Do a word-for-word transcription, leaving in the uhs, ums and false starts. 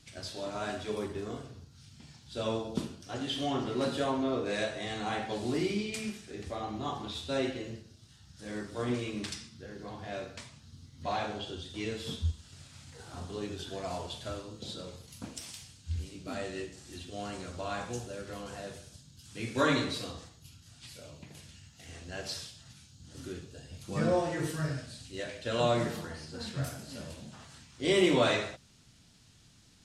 That's what I enjoy doing. So I just wanted to let y'all know that, and I believe, if I'm not mistaken, they're bringing, they're going to have Bibles as gifts. I believe is what I was told. So anybody that is wanting a Bible, they're going to have be bringing some. So, and that's a good thing. Tell all your friends. Yeah, tell all your friends. That's right. So anyway.